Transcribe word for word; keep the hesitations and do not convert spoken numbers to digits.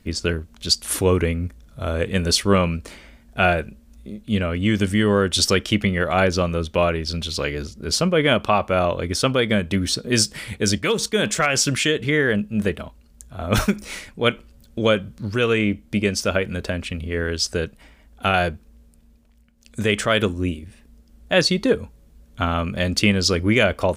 They're just floating uh, in this room. Uh, you know, you, the viewer, just like keeping your eyes on those bodies and just like, is, is somebody going to pop out? Like, is somebody going to do, is, is a ghost going to try some shit here? And they don't. Uh, what, what really begins to heighten the tension here is that uh, they try to leave, as you do. Um, and Tina's like, we got to call